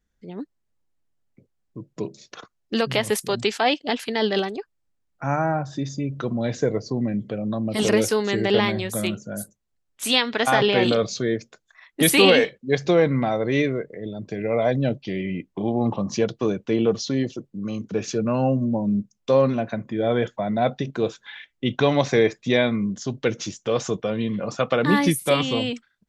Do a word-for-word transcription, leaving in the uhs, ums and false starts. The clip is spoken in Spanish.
¿Se llama? Pu- Lo que hace No sé. Spotify al final del año. Ah, sí, sí, como ese resumen, pero no me El acuerdo resumen del año, específicamente cuándo sí. sea. Siempre Ah, sale ahí. Taylor Swift. Yo Sí. estuve, yo estuve en Madrid el anterior año que hubo un concierto de Taylor Swift. Me impresionó un montón la cantidad de fanáticos y cómo se vestían súper chistoso también. O sea, para mí Ay, chistoso. sí.